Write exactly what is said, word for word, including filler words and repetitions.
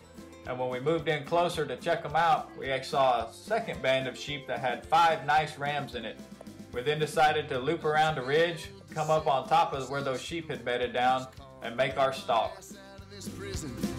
And when we moved in closer to check them out, we saw a second band of sheep that had five nice rams in it. We then decided to loop around a ridge, come up on top of where those sheep had bedded down, and make our stalk.